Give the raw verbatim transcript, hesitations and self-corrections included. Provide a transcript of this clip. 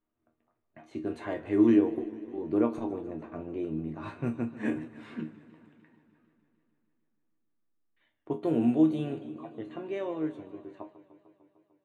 지금 잘 배우려고 노력하고 있는 단계입니다. 보통 온보딩이 사실 삼 개월 정도를 잡